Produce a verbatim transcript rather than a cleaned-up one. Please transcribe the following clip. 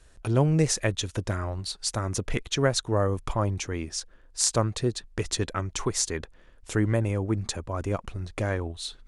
Along this edge of the downs stands a picturesque row of pine trees, stunted, bittered and twisted through many a winter by the upland gales.